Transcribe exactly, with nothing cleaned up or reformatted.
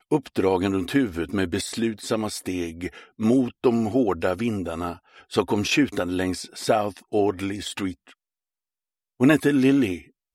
uppdragen runt huvudet med beslutsamma steg mot de hårda vindarna som kom tjutande längs South Audley Street. Hon hette Lily